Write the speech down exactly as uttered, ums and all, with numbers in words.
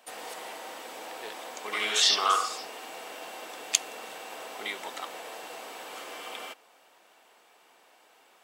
保留します。保留ボタン。